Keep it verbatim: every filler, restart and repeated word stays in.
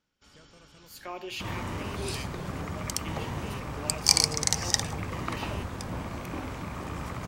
Scottish captains, on occasion, Glasgow, Celtic edition.